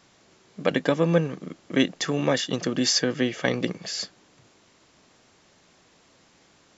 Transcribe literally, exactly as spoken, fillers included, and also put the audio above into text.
but the government read too much into these survey findings